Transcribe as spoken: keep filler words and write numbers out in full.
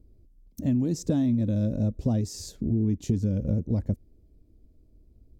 and we're staying at a, a place which is a, a like a